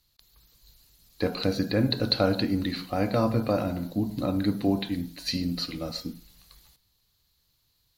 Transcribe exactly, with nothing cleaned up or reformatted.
Der Präsident erteilte ihm die Freigabe, bei einem guten Angebot ihn ziehen zu lassen.